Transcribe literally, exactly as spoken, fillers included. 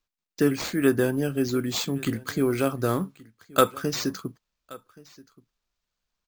Telle fut la dernière résolution qu'il prit au jardin, après s'être